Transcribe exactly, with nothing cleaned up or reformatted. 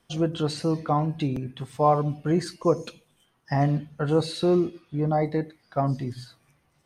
It merged with Russell County to form Prescott and Russell United Counties.